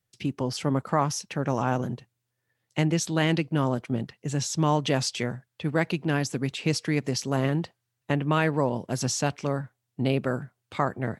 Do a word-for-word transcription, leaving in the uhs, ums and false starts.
peoples from across Turtle Island. And this land acknowledgement is a small gesture to recognize the rich history of this land and my role as a settler, neighbor, partner,